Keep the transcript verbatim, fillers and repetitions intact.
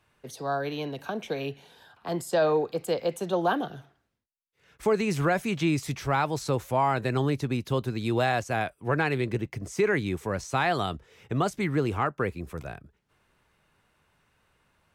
who are already in the country. And so it's a it's a dilemma. For these refugees to travel so far, then only to be told to the U S, uh, we're not even going to consider you for asylum, it must be really heartbreaking for them.